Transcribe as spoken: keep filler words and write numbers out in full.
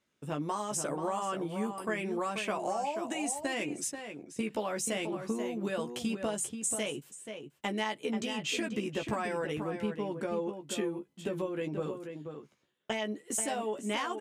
The Hamas, Iran, Ukraine, Russia, all these things, people are saying, who will keep us safe? And that indeed should be the priority when people go to the voting booth. And so now